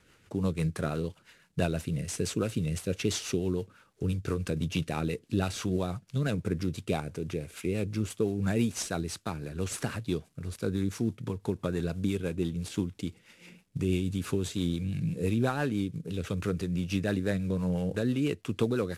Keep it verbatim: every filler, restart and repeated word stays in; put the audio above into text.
qualcuno che è entrato dalla finestra, e sulla finestra c'è solo un'impronta digitale, la sua. Non è un pregiudicato Jeffrey, è giusto una rissa alle spalle, allo stadio, allo stadio di football, colpa della birra e degli insulti dei tifosi rivali, le sue impronte digitali vengono da lì, e tutto quello che